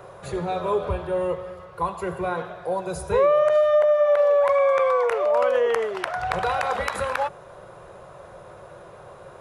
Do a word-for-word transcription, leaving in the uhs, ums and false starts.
You have opened your country flag on the stage.